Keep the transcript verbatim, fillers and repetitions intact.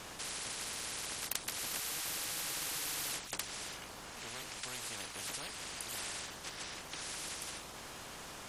We won't break in it this time.